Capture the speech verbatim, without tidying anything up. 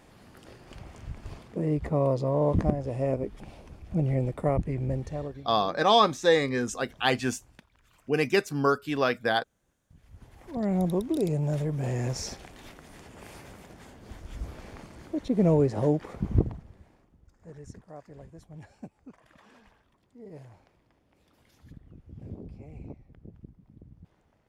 They cause all kinds of havoc when you're in the crappie mentality. Uh, and all I'm saying is, like, I just, when it gets murky like that. Probably another bass. But you can always hope that it's a crappie like this one. Yeah. Okay.